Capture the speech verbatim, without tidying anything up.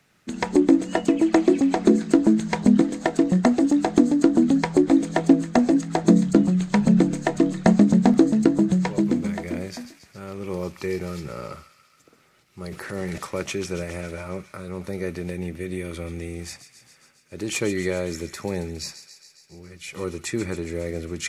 Update on uh, my current clutches that I have out. I don't think I did any videos on these. I did show you guys the twins, which or the two-headed dragons, which